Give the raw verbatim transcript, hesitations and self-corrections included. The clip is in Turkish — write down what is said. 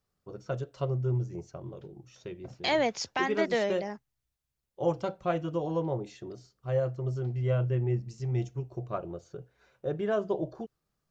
Sadece tanıdığımız insanlar olmuş seviyesinde. Evet, Bu bende biraz de işte öyle. ortak paydada olamamışımız, hayatımızın bir yerde me- bizi mecbur koparması. E, biraz da okul